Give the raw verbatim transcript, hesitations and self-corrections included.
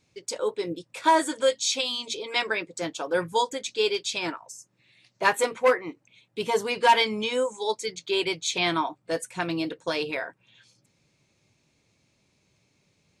it to open because of the change in membrane potential. They're voltage-gated channels. That's important because we've got a new voltage-gated channel that's coming into play here.